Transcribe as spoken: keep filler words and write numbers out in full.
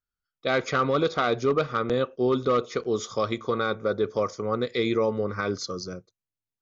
در کمال تعجب همه قول داد که عذرخواهی کند و دپارتمان A را منحل سازد.